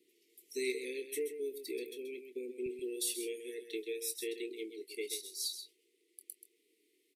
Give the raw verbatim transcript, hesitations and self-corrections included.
The airdrop of the atomic bomb in Hiroshima had devastating implications.